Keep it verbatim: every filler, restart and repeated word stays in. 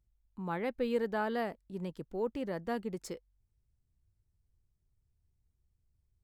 மழை பெய்யறதால இன்னைக்கு போட்டி ரத்தாகிடுச்சு.